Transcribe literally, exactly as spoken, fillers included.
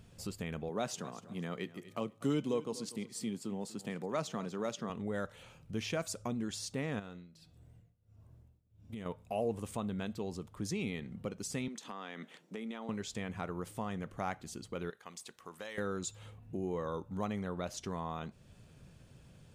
sustainable restaurant. You know, it, it, a good local sustain, seasonal sustainable restaurant is a restaurant where the chefs understand, you know, all of the fundamentals of cuisine, but at the same time, they now understand how to refine their practices, whether it comes to purveyors or running their restaurant